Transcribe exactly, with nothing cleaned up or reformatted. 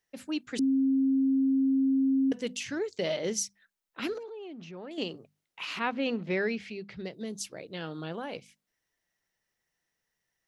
if we pres- but the truth is, I'm really enjoying having very few commitments right now in my life.